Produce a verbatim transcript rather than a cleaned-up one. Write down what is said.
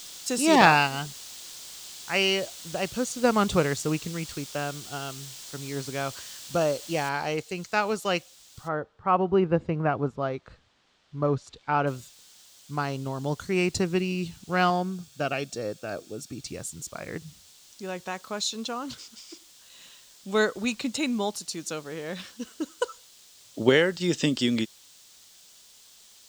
to see yeah. them. I I posted them on Twitter, so we can retweet them um, from years ago. But yeah, I think that was like par- probably the thing that was like most out of my normal creativity realm that I did that was B T S inspired. You like that question, John? We're, we contain multitudes over here. Where do you think Yoongi...